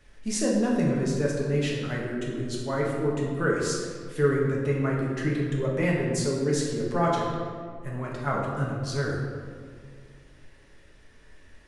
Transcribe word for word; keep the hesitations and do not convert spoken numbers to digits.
He said nothing of his destination either to his wife or to Grace, fearing that they might entreat him to abandon so risky a project, and went out unobserved.